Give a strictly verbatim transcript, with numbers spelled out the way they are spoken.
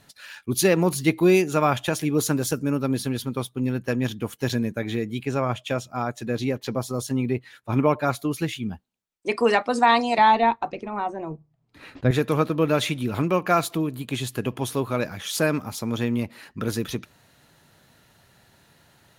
Lucie, moc děkuji za váš čas, líbil jsem deset minut a myslím, že jsme to splnili téměř do vteřiny, takže díky za váš čas a ať se daří a třeba se zase někdy v Handballcastu uslyšíme. Děkuji za pozvání, ráda a pěknou házenou. Takže tohle to byl další díl Handballcastu, díky, že jste doposlouchali až sem a samozřejmě brzy při